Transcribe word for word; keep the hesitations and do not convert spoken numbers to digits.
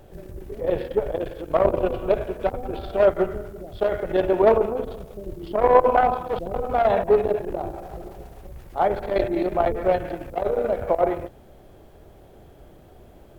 As, as Moses lifted up the serpent, serpent in the wilderness, so must the Son of Man be lifted up. I say to you, my friends and brethren, according